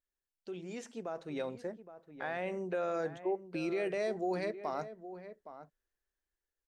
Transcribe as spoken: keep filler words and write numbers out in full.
तो लीज की बात हुई है उनसे। एंड जो पीरियड है वो है पाँच